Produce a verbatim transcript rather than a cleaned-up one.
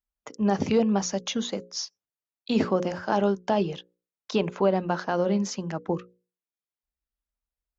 nació en Massachusetts, hijo de Harold Thayer, quien fuera embajador en Singapur.